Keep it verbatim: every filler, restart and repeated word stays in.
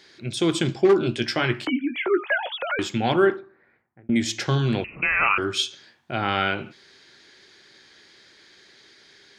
And so it's important to try to keep your moderate and use terminal errors. Uh,